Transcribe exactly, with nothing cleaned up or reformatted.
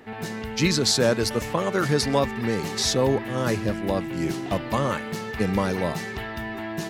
Jesus said, "As the Father has loved me, so I have loved you. Abide in my love."